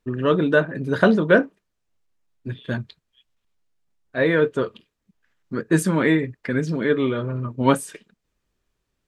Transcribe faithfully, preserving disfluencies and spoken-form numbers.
الراجل ده انت دخلت بجد؟ مش فاهم. ايوه. ت... اسمه ايه؟ كان اسمه ايه الممثل؟